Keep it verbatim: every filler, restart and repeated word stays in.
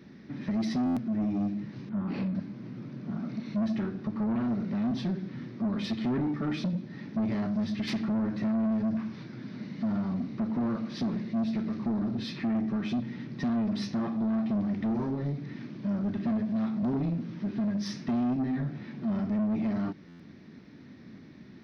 facing the uh, uh, Mister Pecora, the bouncer, or security person. We have Mister Pecora telling him, um, Pecora, sorry, Mister Pecora, the security person, telling him stop blocking my doorway. Uh, the defendant not moving, the defendant staying there. Uh, then we have